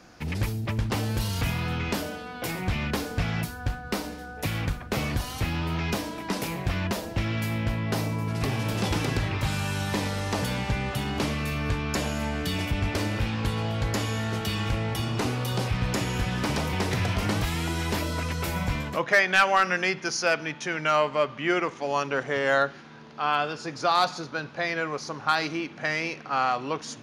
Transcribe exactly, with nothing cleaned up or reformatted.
Okay, now we're underneath the seventy-two Nova, beautiful under here. Uh, this exhaust has been painted with some high heat paint, uh, looks